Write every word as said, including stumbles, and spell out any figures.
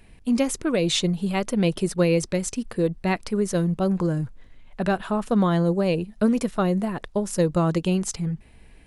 In desperation, he had to make his way as best he could back to his own bungalow, about half a mile away, only to find that also barred against him.